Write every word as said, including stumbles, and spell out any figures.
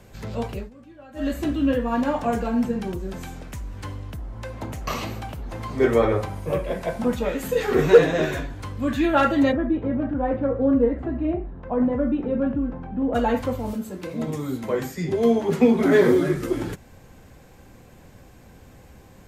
Okay, would you rather listen to Nirvana or Guns N' Roses? Nirvana. Okay, good choice. Would you rather never be able to write your own lyrics again or never be able to do a live performance again? Ooh, spicy. Ooh.